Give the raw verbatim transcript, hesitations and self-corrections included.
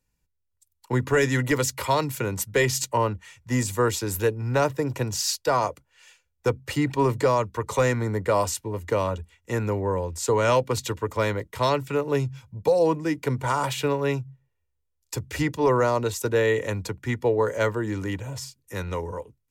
We pray that you would give us confidence based on these verses, that nothing can stop the people of God proclaiming the gospel of God in the world. So help us to proclaim it confidently, boldly, compassionately to people around us today and to people wherever you lead us in the world.